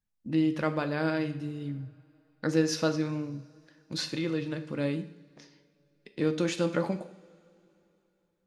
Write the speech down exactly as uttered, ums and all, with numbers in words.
de trabalhar e de, às vezes, fazer um, uns freelas, né, por aí. Eu tô estudando para concurso.